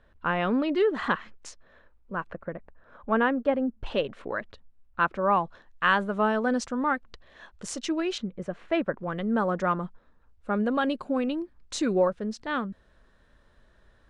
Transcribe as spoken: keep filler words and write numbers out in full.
"I only do that," laughed the critic, "when I'm getting paid for it. After all, as the violinist remarked, the situation is a favorite one in melodrama, from the money coining to Orphans' Town."